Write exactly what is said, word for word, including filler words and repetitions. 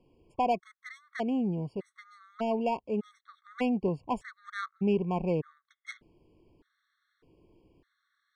para que treinta niños estén en un aula en estos momentos, asegura Mirma Rep.